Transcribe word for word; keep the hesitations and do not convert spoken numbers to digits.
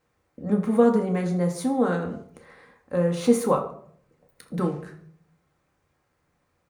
le pouvoir de l'imagination, heu heu, chez soi. Donc